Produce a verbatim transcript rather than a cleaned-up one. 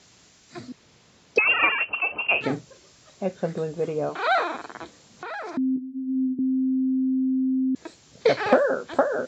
Actually, I'm doing video. The purr, purr.